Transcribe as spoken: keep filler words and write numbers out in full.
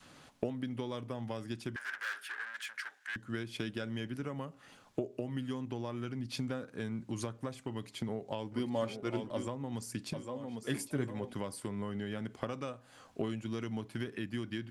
on bin dolardan vazgeçebilir belki, onun için çok büyük ve şey gelmeyebilir ama o on milyon dolarların içinden uzaklaşmamak için, o aldığı maaşların o aldığı, azalmaması için azalmaması ekstra için bir motivasyonla oynuyor. Yani para da oyuncuları motive ediyor diye